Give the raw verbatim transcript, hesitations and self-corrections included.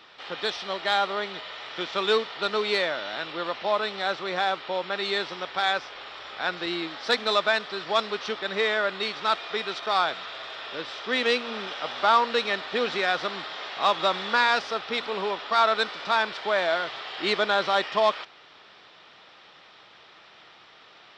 Traditional gathering to salute the new year, and we're reporting as we have for many years in the past, and the signal event is one which you can hear and needs not be described. The screaming, abounding enthusiasm of the mass of people who have crowded into Times Square, even as I talk.